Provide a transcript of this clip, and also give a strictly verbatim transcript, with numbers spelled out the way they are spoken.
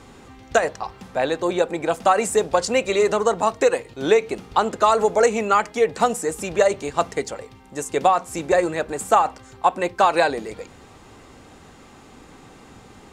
तय था। पहले तो ये अपनी गिरफ्तारी से बचने के लिए इधर उधर भागते रहे, लेकिन अंतकाल वो बड़े ही नाटकीय ढंग से सीबीआई के हत्थे चढ़े, जिसके बाद सीबीआई उन्हें अपने साथ अपने कार्यालय ले गई।